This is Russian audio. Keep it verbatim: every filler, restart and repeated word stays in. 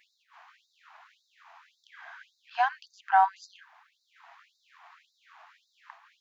яндекс браузер